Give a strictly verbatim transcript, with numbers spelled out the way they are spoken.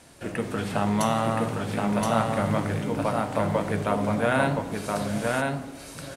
Duduk bersama bersama agama kita agama kita undang kita undang